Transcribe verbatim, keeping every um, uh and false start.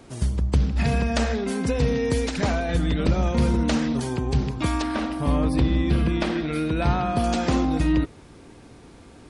Hände wie Launen hoch, vor sie lauten.